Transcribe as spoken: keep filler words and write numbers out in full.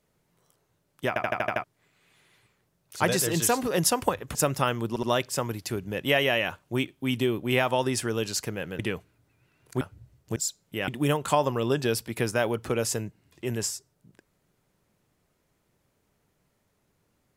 Yeah. yeah, yeah, yeah. So I just in just... some in some point sometime would like somebody to admit, yeah, yeah, yeah. We we do. We have all these religious commitments. We do. We, we yeah. We don't call them religious because that would put us in in this